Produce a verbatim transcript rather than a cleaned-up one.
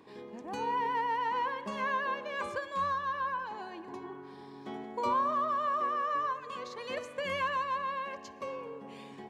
Помнишь ли встречи